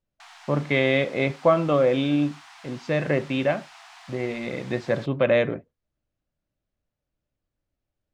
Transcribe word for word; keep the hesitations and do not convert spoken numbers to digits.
porque es cuando él, él se retira de, de ser superhéroe.